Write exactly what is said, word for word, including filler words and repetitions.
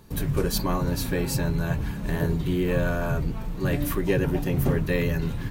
To put a smile on his face and uh, and be uh, like forget everything for a day and